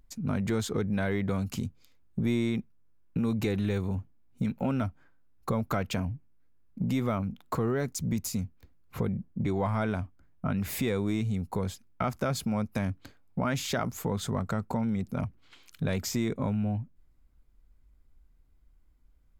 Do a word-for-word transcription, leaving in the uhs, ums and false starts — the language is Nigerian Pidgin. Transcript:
na just ordinary donkey wey no get level. Him owner come catch am, give am correct beating for the wahala and fear wey him cause. After small time, one sharp fox waka come meet am like say omo